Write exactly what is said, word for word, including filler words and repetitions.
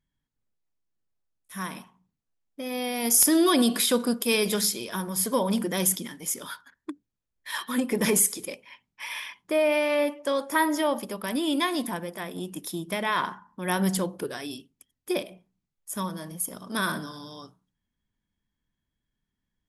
はい。で、すんごい肉食系女子、あの、すごいお肉大好きなんですよ。お肉大好きで。で、えっと、誕生日とかに何食べたいって聞いたら、もうラムチョップがいいって言って、そうなんですよ。まあ、あの、